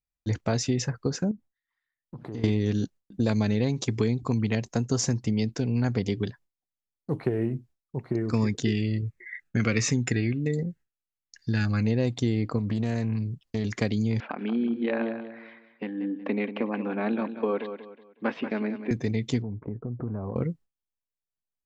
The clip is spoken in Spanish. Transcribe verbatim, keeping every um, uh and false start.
el espacio y esas cosas, Ok, el- la manera en que pueden combinar tantos sentimientos en una película. ok, ok, ok. Como que me parece increíble la manera que combinan el cariño de familia, el tener que abandonarlos por básicamente tener que cumplir con tu labor,